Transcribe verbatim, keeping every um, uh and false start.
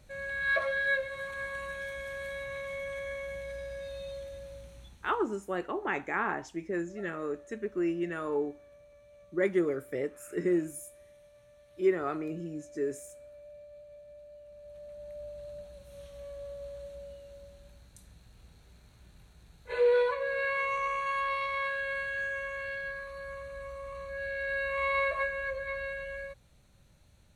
I was just like, oh my gosh, because, you know, typically, you know, regular Fitz is, you know, I mean, he's just,